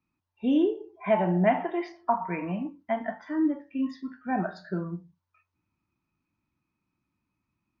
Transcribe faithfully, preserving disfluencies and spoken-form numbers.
He had a Methodist upbringing and attended Kingswood Grammar School.